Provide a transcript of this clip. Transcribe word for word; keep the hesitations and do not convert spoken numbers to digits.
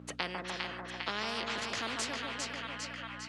And I have come to